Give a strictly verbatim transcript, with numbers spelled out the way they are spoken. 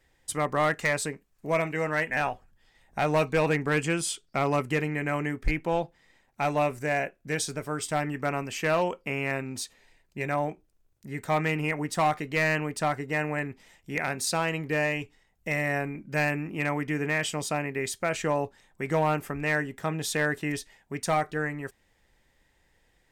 It's about broadcasting what I'm doing right now. I love building bridges. I love getting to know new people. I love that this is the first time you've been on the show, and, you know, you come in here, we talk again, we talk again when you on signing day, and then, you know, we do the National Signing Day special. We go on from there. You come to Syracuse. We talk during your